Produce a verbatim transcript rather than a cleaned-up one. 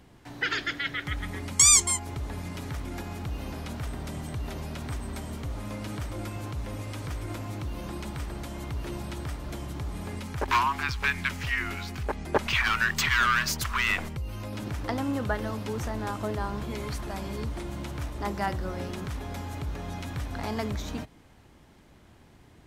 Bomb has been defused. Counter-terrorists win. Alam nyo ba, naubusan na ako ng hairstyle na gagawin. Kaya nag-ship